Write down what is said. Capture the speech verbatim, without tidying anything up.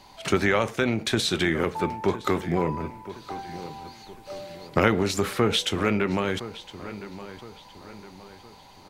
to the authenticity of the Book of Mormon. I was the first to render my